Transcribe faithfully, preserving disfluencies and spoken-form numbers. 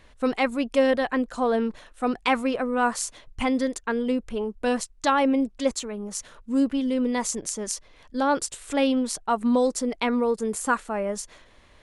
From every girder and column, from every arras, pendant and looping, burst diamond glitterings, ruby luminescences, lanced flames of molten emerald and sapphires.